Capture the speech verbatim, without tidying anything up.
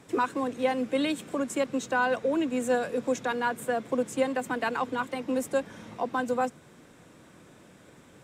machen und ihren billig produzierten Stahl ohne diese Ökostandards äh, produzieren, dass man dann auch nachdenken müsste, ob man sowas